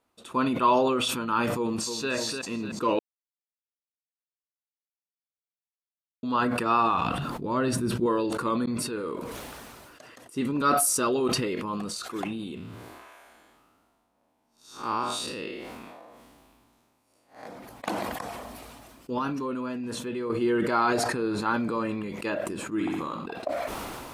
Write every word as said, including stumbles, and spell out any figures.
twenty dollars for an iPhone six in gold. Oh my god, what is this world coming to? It's even got sellotape on the screen. I... Well, I'm going to end this video here, guys, because I'm going to get this refunded.